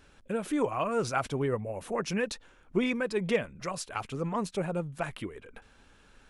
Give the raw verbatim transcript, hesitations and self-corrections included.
In a few hours after we were more fortunate, we met again just after the monster had evacuated.